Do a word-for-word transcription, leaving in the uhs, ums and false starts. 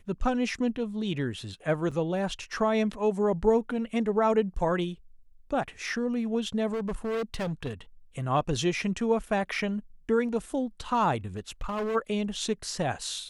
the punishment of leaders is ever the last triumph over a broken and routed party, but surely was never before attempted in opposition to a faction during the full tide of its power and success.